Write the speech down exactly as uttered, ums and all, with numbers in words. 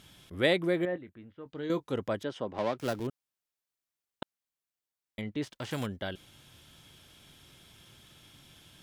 वेगवेगळ्या लिपींचो प्रयोग करपाच्या सभावाक लागून सायण्टिस्ट अशें म्हण्टाले.